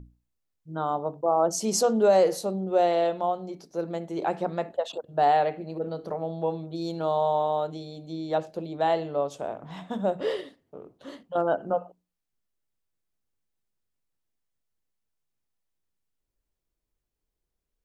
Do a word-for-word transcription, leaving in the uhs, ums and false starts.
No, vabbè, sì, sono due, son due mondi totalmente... di- Anche a me piace bere, quindi quando trovo un buon vino di, di alto livello, cioè... non- non-